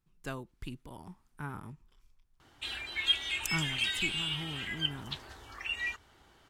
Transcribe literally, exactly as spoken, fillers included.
dope people. Um, I don't want to toot my horn, you know.